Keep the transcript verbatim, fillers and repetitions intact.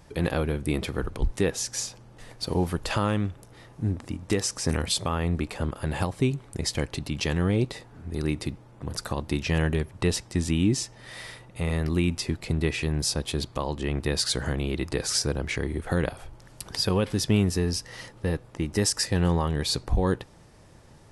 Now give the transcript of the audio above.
and out of the intervertebral discs. So over time, the discs in our spine become unhealthy. They start to degenerate. They lead to what's called degenerative disc disease and lead to conditions such as bulging discs or herniated discs that I'm sure you've heard of. So what this means is that the discs can no longer support